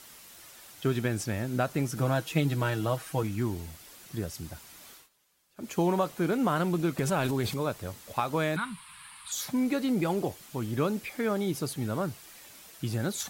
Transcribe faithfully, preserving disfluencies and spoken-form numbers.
조지 벤슨의 Nothing's Gonna Change My Love For You 들이었습니다. 참 좋은 음악들은 많은 분들께서 알고 계신 것 같아요. 과거에는 숨겨진 명곡 뭐 이런 표현이 있었습니다만 이제는 숨